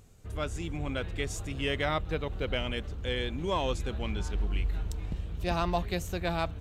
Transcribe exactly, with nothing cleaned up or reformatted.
Etwa siebenhundert Gäste hier gehabt, Herr Doktor Bernet, äh, nur aus der Bundesrepublik. Wir haben auch Gäste gehabt